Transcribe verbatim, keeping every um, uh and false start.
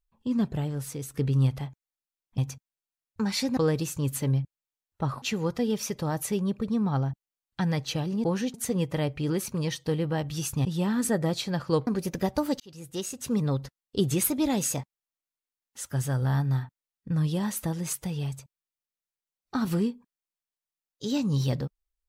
и направился из кабинета. Машина была ресницами. Похоже, чего-то я в ситуации не понимала, а начальница, кажется, не торопилась мне что-либо объяснять. Я озадаченно хлопнула. «Будет готова через десять минут. Иди собирайся», — сказала она, но я осталась стоять. «А вы?» «Я не еду.